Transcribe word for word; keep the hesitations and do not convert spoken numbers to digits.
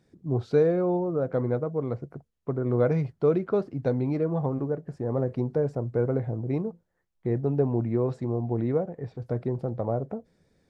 museo, la caminata por las, por los lugares históricos y también iremos a un lugar que se llama la Quinta de San Pedro Alejandrino, que es donde murió Simón Bolívar. Eso está aquí en Santa Marta.